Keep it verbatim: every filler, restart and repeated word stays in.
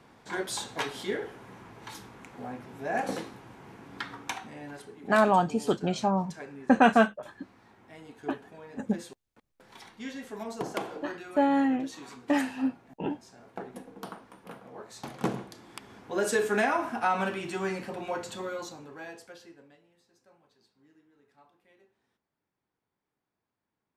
strips over here like that and that's what you หน้าร้อนที่สุดไม่ชอบ and you could point it this way usually for most of the stuff that we're doing we're just using the it's uh, pretty good it works well that's it for now I'm going to be doing a couple more tutorials on the red especially the menu